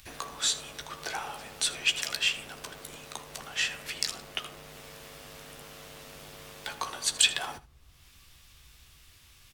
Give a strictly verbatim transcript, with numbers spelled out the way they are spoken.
Jako snídku trávin, co ještě leží na potníku po našem výletu. Nakonec přidám